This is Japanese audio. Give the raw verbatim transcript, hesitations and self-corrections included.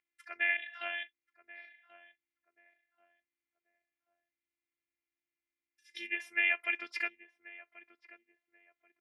すかね。はい。好きですね、やっぱりどっちかですね、やっぱりどっちかですね、やっぱり。